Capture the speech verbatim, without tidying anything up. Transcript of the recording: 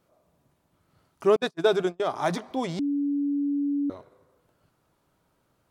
그런데 제자들은요, 아직도 이